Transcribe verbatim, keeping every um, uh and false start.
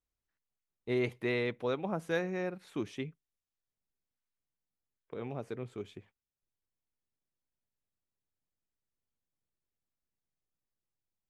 Este, podemos hacer sushi. Podemos hacer un sushi.